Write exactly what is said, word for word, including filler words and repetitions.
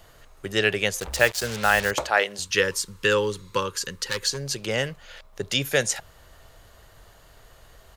We did it against the Texans, Niners, Titans, Jets, Bills, Bucks, and Texans. Again, the defense